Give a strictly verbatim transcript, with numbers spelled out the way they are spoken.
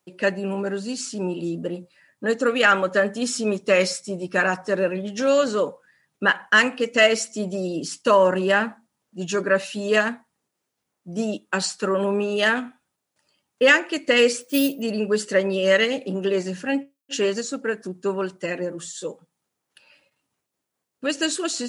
di numerosissimi libri. Noi troviamo tantissimi testi di carattere religioso, ma anche testi di storia, di geografia, di astronomia e anche testi di lingue straniere, inglese e francese, soprattutto Voltaire e Rousseau. Questa sua